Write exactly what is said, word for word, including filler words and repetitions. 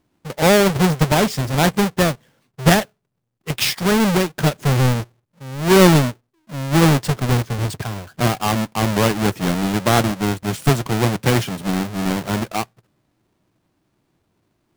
all of his devices. And I think that that extreme weight cut for him really, really took away from his power. Uh, I'm I'm right with you. I mean, your body, there's there's physical limitations, man. You know, I, I,